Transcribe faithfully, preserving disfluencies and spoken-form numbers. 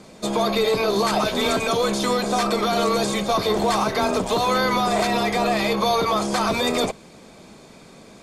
Spark it in the lot. I do not know what you were talking about unless you talking guap. I got the blower in my hand, I got an A-ball in my sock. I make a